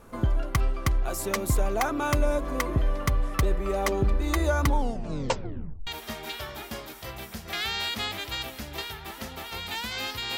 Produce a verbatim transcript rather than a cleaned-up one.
I say oh, salam alaikum, baby I won't be a move.